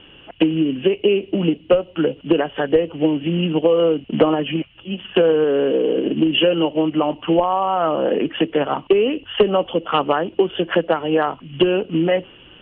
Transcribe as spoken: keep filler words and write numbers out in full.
pays élevé et où les peuples de la SADC vont vivre dans la justice, euh, les jeunes auront de l'emploi, euh, et cetera. Et c'est notre travail au secrétariat de mettre